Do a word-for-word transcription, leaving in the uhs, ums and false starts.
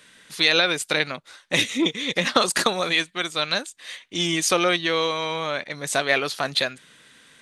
Fui a la de estreno. Éramos como diez personas y solo yo eh, me sabía los fan chants.